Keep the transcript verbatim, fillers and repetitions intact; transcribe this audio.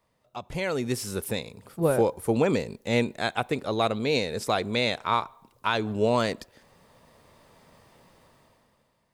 Apparently, this is a thing what? for for women, and I think a lot of men. It's like, man, I I want